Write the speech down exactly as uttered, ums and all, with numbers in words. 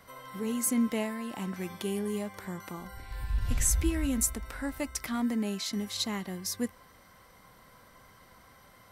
Raisinberry and Regalia Purple experience the perfect combination of shadows with